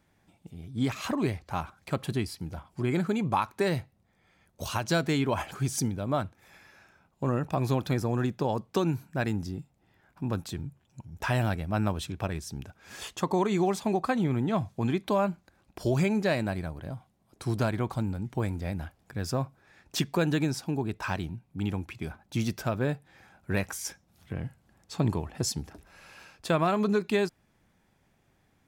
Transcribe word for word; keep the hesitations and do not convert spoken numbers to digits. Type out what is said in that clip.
이 하루에 다 겹쳐져 있습니다. 우리에게는 흔히 막대, 과자데이로 알고 있습니다만 오늘 방송을 통해서 오늘이 또 어떤 날인지 한 번쯤 다양하게 만나보시길 바라겠습니다. 첫 곡으로 이 곡을 선곡한 이유는요. 오늘이 또한 보행자의 날이라고 그래요. 두 다리로 걷는 보행자의 날. 그래서 직관적인 선곡의 달인 미니롱 피디가 지지탑의 렉스를 선곡을 했습니다. 자, 많은 분들께